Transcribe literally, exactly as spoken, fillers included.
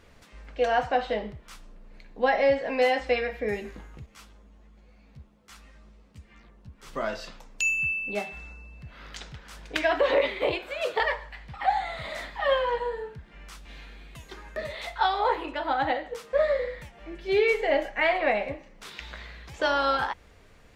Okay, last question. What is Amelia's favorite food? Fries. Yes. You got the right. Oh my god. Jesus. Anyway. So